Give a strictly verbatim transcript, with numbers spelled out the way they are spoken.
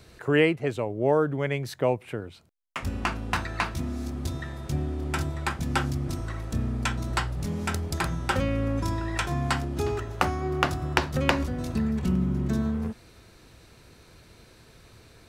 create his award-winning sculptures.